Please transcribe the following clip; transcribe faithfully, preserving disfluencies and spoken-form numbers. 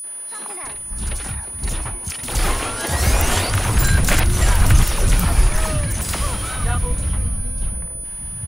Double